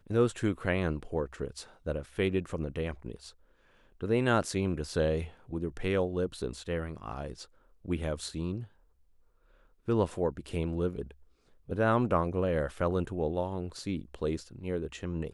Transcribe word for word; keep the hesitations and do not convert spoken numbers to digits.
And those two crayon portraits that have faded from the dampness, do they not seem to say, with their pale lips and staring eyes, "We have seen"? Villefort became livid. Madame Danglars fell into a long seat placed near the chimney.